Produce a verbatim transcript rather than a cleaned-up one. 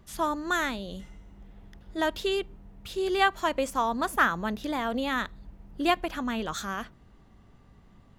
ซ้อมใหม่แล้วที่พี่เรียกพลอยไปซ้อมเมื่อสามวันที่แล้วเนี่ยเรียกไปทำไมเหรอคะ